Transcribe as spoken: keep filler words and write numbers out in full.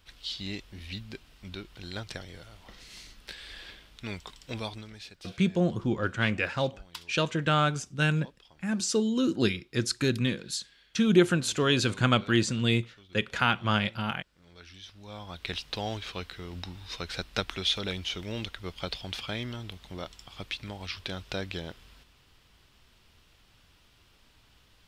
qui est vide de l'intérieur. Donc, on va renommer cette For people who are trying to help shelter dogs, then absolutely it's good news. Two different stories have come up recently that caught my eye. On va juste voir à quel temps, il faudrait que, au bout, il faudrait que ça tape le sol à une seconde, donc à peu près à trente frames. Donc on va rapidement rajouter un tag